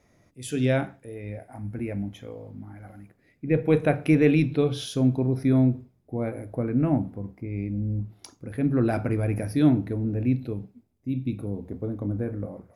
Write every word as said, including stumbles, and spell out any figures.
Eso ya eh, amplía mucho más el abanico. Y después está qué delitos son corrupción, cuáles no, porque, por ejemplo, la prevaricación, que es un delito típico que pueden cometer los,